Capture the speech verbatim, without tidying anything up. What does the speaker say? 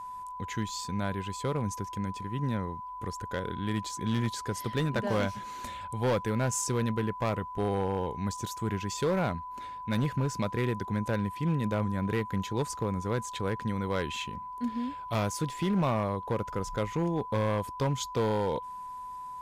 учусь на режиссера в Институте кино и телевидения, просто такое лирическое, лирическое отступление такое. Да. Вот, и у нас сегодня были пары по мастерству режиссера. На них мы смотрели документальный фильм недавний Андрея Кончаловского, называется «Человек неунывающий». Угу. А, суть фильма, коротко расскажу, в том, что